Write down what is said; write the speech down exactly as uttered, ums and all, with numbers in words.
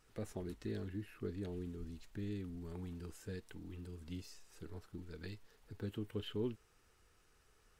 Pas s'embêter, hein, juste choisir un Windows X P ou un Windows sept ou Windows dix, selon ce que vous avez. Ça peut être autre chose.